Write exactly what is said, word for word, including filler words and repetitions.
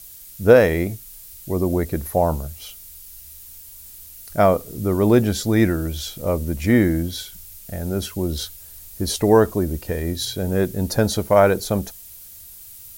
They were the wicked farmers. Now, the religious leaders of the Jews, and this was historically the case, and it intensified at some time,